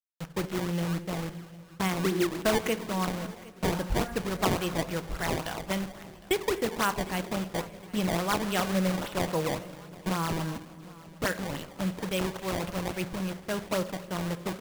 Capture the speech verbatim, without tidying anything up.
for demons, and, and you focus on you know, the parts of your body that you're proud of. And this is a topic I think that, you know, a lot of young women struggle with, um, certainly in today's world when everything is so focused on the physical